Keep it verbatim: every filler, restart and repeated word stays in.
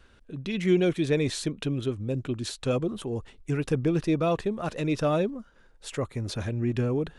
Did you notice any symptoms of mental disturbance or irritability about him at any time? Struck in Sir Henry Durwood.